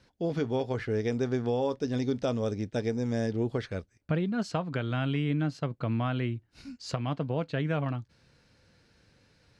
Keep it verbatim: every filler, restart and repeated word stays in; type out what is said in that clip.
ਉਹ ਫਿਰ ਬਹੁਤ ਖੁਸ਼ ਹੋਏ, ਕਹਿੰਦੇ ਵੀ ਬਹੁਤ ਜਾਣੀ ਕਿ ਧੰਨਵਾਦ ਕੀਤਾ, ਕਹਿੰਦੇ ਮੈਂ ਰੂਹ ਖੁਸ਼ ਕਰਤੀ। ਪਰ ਇਹਨਾਂ ਸਭ ਗੱਲਾਂ ਲਈ, ਇਹਨਾਂ ਸਭ ਕੰਮਾਂ ਲਈ ਸਮਾਂ ਤਾਂ ਬਹੁਤ ਚਾਹੀਦਾ ਹੋਣਾ।